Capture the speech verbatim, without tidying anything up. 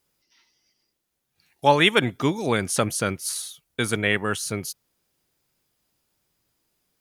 Well, even Google in some sense is a neighbor since